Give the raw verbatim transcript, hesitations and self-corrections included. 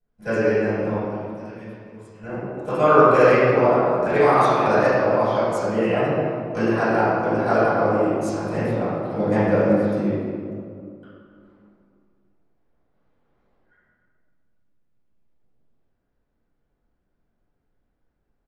ممتازة جدًا طبعًا تمام، التفرّغ كده إيه هو تقريبًا عشر حلقات أو عشر أسابيع يعني، كل حلقة كل حلقة حوالي ساعتين، فهو جامد أوي إن أنت تبتدي بيه.